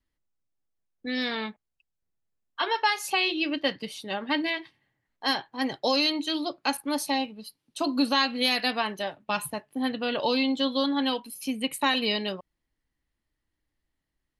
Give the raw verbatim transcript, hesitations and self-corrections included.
Hmm. Ama ben şey gibi de düşünüyorum. Hani e, hani oyunculuk aslında şey gibi çok güzel bir yere bence bahsettin. Hani böyle oyunculuğun hani o bir fiziksel yönü var.